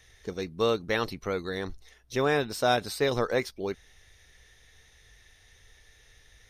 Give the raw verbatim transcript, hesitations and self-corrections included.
of a bug bounty program, Joanna decides to sell her exploit